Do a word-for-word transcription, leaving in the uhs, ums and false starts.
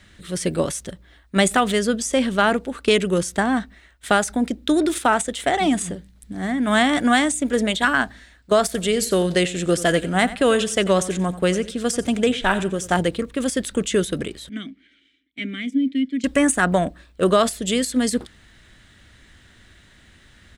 que você gosta. Mas talvez observar o porquê de gostar faz com que tudo faça diferença. Uhum. Né? Não é, não é simplesmente, ah, gosto disso ou deixo de gostar daquilo. Não é porque hoje você gosta de uma coisa que você tem que deixar de gostar daquilo porque você discutiu sobre isso. Não. É mais no intuito de pensar, bom, eu gosto disso, mas o